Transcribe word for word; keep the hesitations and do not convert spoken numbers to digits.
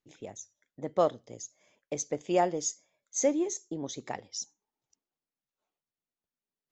noticias, deportes, especiales, series y musicales.